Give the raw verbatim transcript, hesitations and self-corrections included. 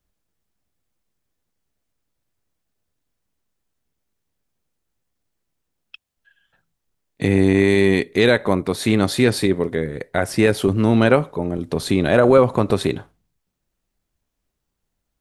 Eh, era con tocino, sí o sí, porque hacía sus números con el tocino. Era huevos con tocino.